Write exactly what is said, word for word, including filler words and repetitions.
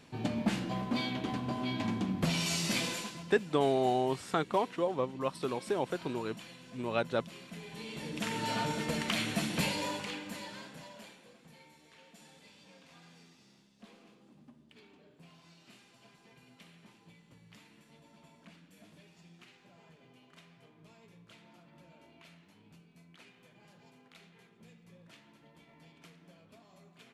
Peut-être dans cinq ans, tu vois, on va vouloir se lancer. En fait, on aurait, on aura déjà.